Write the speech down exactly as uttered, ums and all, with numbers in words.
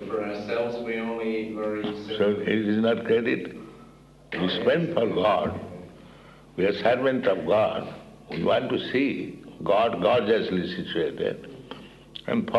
For ourselves, we only eat very simple. So it is not credit. We spend for God. We are servants of God. We want to see God gorgeously situated. And